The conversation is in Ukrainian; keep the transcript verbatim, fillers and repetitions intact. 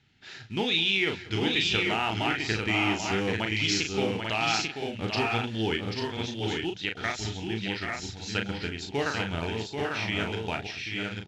Ну і дивитися на маркети з Макісіком та Джорданом Ллойдом. Ось тут якраз вони можуть бути секондарі скорерами, але скорерами я не бачу.